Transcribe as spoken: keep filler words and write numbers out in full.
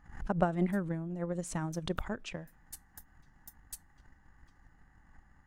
Above in her room there were the sounds of departure.